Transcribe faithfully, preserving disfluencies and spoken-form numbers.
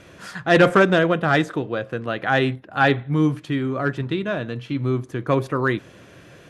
I had a friend that I went to high school with, and like I I moved to Argentina, and then she moved to Costa Rica.